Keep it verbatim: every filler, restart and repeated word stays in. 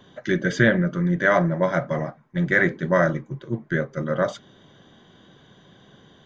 Äpplite seemned on ideaalne vahepala ning eriti vajalikud õppijatele raske